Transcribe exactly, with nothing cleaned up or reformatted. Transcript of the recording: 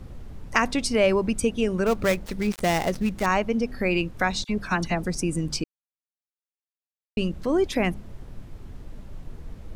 After today, we'll be taking a little break to reset as we dive into creating fresh new content for season two. Being fully transparent